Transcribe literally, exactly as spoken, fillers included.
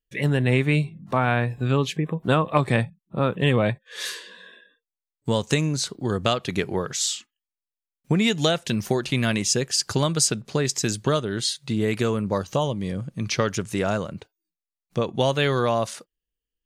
in the Navy by the Village People? No? Okay. Uh, anyway. Well, things were about to get worse. When he had left in fourteen ninety-six, Columbus had placed his brothers, Diego and Bartholomew, in charge of the island. But while they were off